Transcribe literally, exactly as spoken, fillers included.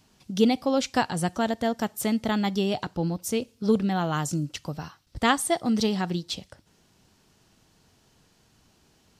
Gynekoložka a zakladatelka Centra naděje a pomoci Ludmila Lázníčková. Ptá se Ondřej Havlíček.